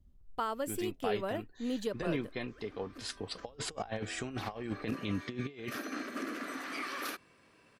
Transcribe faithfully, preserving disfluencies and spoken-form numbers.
पावसी using केवळ Python, then निजपद. you can take out this course. Also, I have shown how you can integrate